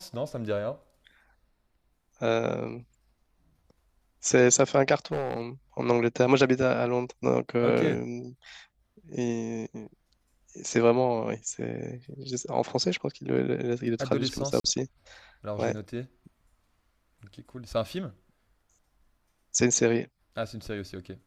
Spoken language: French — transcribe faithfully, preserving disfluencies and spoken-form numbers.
Non, ça me dit rien. Euh, c'est, ça fait un carton en, en Angleterre. Moi, j'habite à, à Londres, donc Ok. euh, et, et c'est vraiment, oui, c'est, je sais- en français, je pense qu'ils le, le- ils le traduisent comme ça Adolescence. aussi. Alors j'ai Ouais, noté. Ok, cool. C'est un film? c'est une série. Ah, c'est une série aussi, ok.